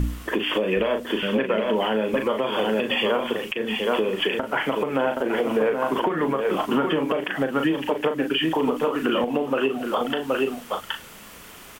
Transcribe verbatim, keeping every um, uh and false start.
الطائرات نبعد على المظاهر الانحراف اللي كان فيه. احنا قلنا كله بما فيهم برك احمد بدين فتره بشيء كل مطلق للعموم غير العموم غير مطلق.